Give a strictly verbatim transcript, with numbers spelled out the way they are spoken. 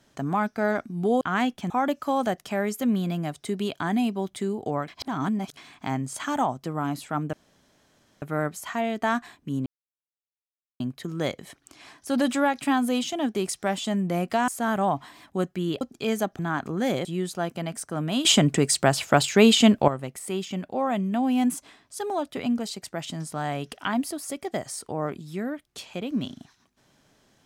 The marker 못 I can particle that carries the meaning of to be unable to or not, and 살아 derives from the verb 살다, meaning to live. So the direct translation of the expression 내가 살아 would be is a not live, used like an exclamation to express frustration or vexation or annoyance, similar to English expressions like I'm so sick of this or you're kidding me.